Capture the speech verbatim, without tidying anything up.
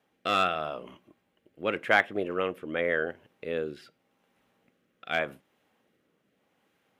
Uh, what attracted me to run for mayor is I've